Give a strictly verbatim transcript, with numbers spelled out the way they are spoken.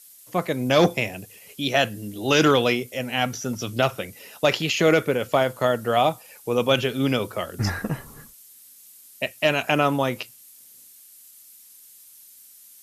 fucking no hand. He had literally an absence of nothing. Like he showed up at a five card draw with a bunch of Uno cards. and and I'm like,